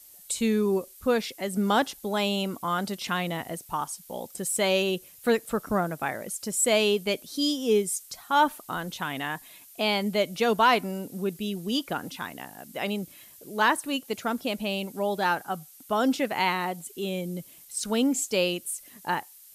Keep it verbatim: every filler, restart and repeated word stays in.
to push as much blame onto China as possible, to say for, for coronavirus, to say that he is tough on China and that Joe Biden would be weak on China. I mean, last week, the Trump campaign rolled out a bunch of ads in swing states, uh,